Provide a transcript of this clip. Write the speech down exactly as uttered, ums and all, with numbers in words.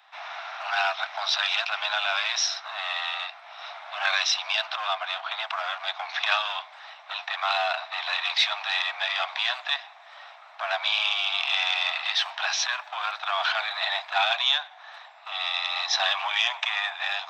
una responsabilidad también a la vez, eh, un agradecimiento a María Eugenia por haberme confiado el tema de la Dirección de Medio Ambiente. Para mí eh, es un placer poder trabajar en, en esta área. Eh, saben muy bien que desde el